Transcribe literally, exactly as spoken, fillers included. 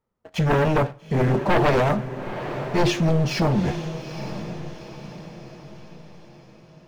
actuel est le Coréen Daesung Chung.